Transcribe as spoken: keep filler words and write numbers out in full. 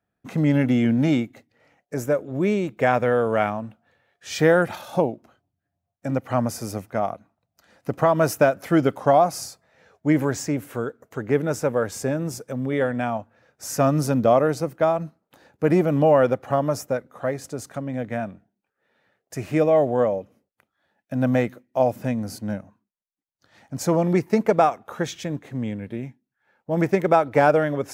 community unique is that we gather around shared hope in the promises of God. The promise that through the cross, we've received for forgiveness of our sins and we are now sons and daughters of God. But even more, the promise that Christ is coming again to heal our world and to make all things new. And so when we think about Christian community, when we think about gathering with